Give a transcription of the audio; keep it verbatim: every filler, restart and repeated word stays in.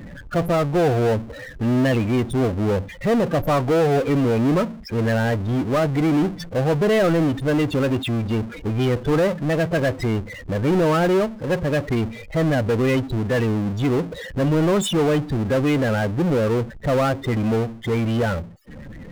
Kabango ho na rigitwo guo hena kabango ho imwe ngima ina rangi wa green oho mbere yo ni nyitithanitio na gicunji gietore na gatagati na thina wario gatagati hena mbego ya itunda riu njiro na mwena ucio wa itunda wina rangi mweru ta wa kirimo kia iria